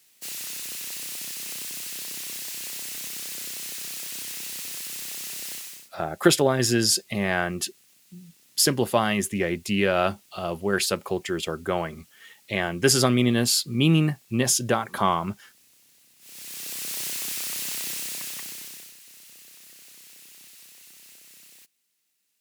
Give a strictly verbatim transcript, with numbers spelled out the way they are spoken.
uh, crystallizes and simplifies the idea of where subcultures are going. And this is on meaningness, meaningness dot com.